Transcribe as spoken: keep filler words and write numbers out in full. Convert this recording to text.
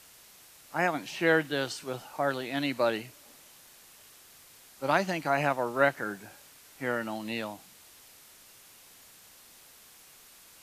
I haven't shared this with hardly anybody, but I think I have a record here in O'Neill.